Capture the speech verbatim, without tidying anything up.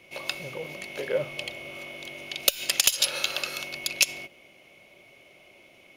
I'll go bigger.